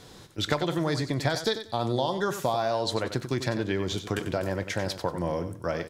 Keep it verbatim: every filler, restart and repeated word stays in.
There's a couple different ways you can test it. On longer files, what I typically tend to do is just put it in dynamic transport mode, right?